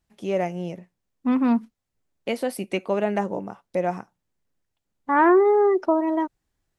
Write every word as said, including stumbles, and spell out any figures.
quieran ir. Ujú. Eso sí, te cobran las gomas, pero ajá. Ah, cobran la.